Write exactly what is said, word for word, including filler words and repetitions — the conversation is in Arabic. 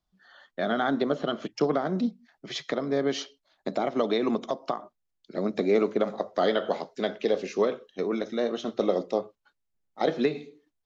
يعني انا عندي مثلا في الشغل عندي مفيش الكلام ده يا باشا. انت عارف لو جاي له متقطع، لو انت جاي له كده مقطعينك وحاطينك كده في شوال، هيقول لك لا يا باشا انت اللي غلطان. عارف ليه؟